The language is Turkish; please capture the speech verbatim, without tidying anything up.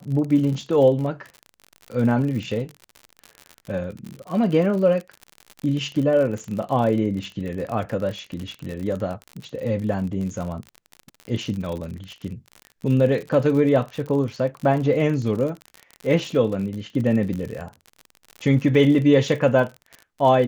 bu bilinçli olmak önemli bir şey. Ee, ama genel olarak ilişkiler arasında aile ilişkileri, arkadaşlık ilişkileri ya da işte evlendiğin zaman eşinle olan ilişkin. Bunları kategori yapacak olursak bence en zoru eşle olan ilişki denebilir ya. Çünkü belli bir yaşa kadar aile